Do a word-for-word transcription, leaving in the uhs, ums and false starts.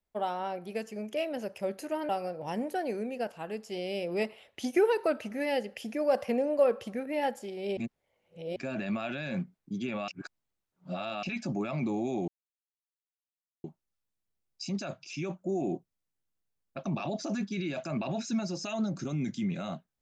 거랑 네가 지금 게임에서 결투를 하는 거랑은 완전히 의미가 다르지. 왜 비교할 걸 비교해야지. 비교가 되는 걸 비교해야지. 에? 그러니까 내 말은 이게 막 아, 캐릭터 모양도 진짜 귀엽고 약간 마법사들끼리 약간 마법 쓰면서 싸우는 그런 느낌이야.